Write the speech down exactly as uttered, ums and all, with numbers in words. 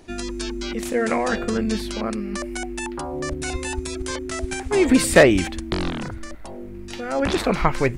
Is there an oracle in this one? How many have we saved? Well, we're just on halfway